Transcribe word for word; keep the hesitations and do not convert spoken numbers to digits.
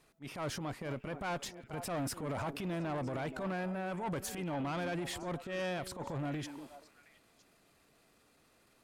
Michael Schumacher, prepáč, predsa len skôr Häkkinen alebo Räikkönen. Vôbec Finov máme radi v športe a v skokoch na lyžach.